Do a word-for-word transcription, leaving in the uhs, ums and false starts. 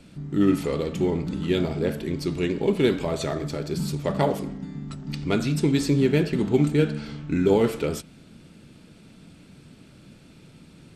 Ölförderturm hier nach Lefting zu bringen und für den Preis, der angezeigt ist, zu verkaufen. Man sieht so ein bisschen hier, während hier gepumpt wird, läuft das